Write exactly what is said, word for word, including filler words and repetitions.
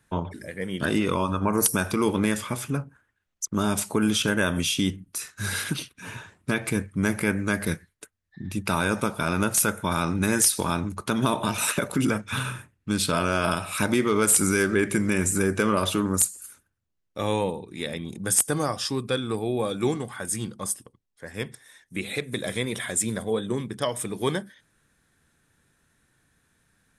اه الأغاني ال- حقيقي. اه انا مرة سمعت له اغنية في حفلة اسمها في كل شارع مشيت. نكد نكد نكد، دي تعيطك على نفسك وعلى الناس وعلى المجتمع وعلى الحياة كلها، مش على حبيبة بس زي بقية الناس زي تامر عاشور مثلا. اه يعني بس تامر عاشور ده اللي هو لونه حزين أصلا، فاهم؟ بيحب الأغاني الحزينة، هو اللون بتاعه في الغنى.